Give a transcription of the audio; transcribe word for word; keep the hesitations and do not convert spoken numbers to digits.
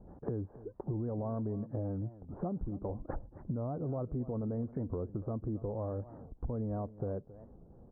is really alarming, and some people, not a lot of people in the mainstream press, but some people are pointing out that